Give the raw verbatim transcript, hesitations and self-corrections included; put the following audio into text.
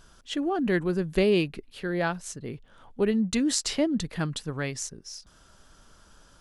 She wondered with a vague curiosity what induced him to come to the races.